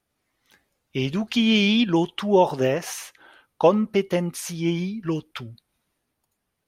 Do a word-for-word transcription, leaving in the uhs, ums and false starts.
Edukiei lotu ordez, konpetentziei lotu.